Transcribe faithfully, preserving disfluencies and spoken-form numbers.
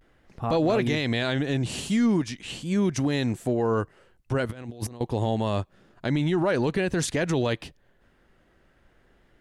Pop but what a game, man. I mean, and huge, huge win for Brent Venables in Oklahoma. I mean, you're right. Looking at their schedule, like,